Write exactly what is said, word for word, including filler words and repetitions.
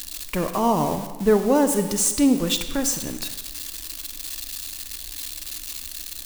After all, there was a distinguished precedent.